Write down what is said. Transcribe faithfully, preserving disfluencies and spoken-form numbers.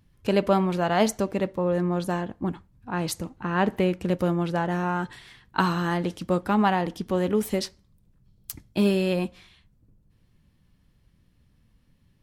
¿Qué le podemos dar a esto? ¿Qué le podemos dar, bueno, a esto, a arte? ¿Qué le podemos dar a, a, al equipo de cámara, al equipo de luces? Eh,